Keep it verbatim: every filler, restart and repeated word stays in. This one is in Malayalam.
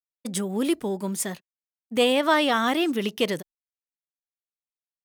ജോലി പോകും സർ. ദയവായി ആരെയും വിളിക്കരുത്.